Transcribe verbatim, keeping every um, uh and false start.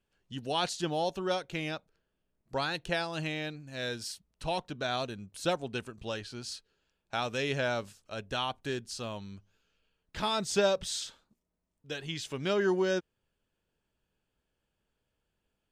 You've watched him all throughout camp. Brian Callahan has talked about in several different places how they have adopted some concepts that he's familiar with.